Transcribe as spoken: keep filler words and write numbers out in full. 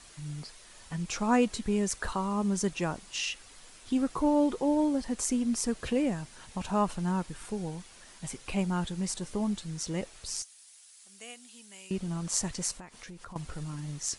and, and tried to be as calm as a judge. He recalled all that had seemed so clear not half an hour before, as it came out of Mister Thornton's lips, and then he made an unsatisfactory compromise.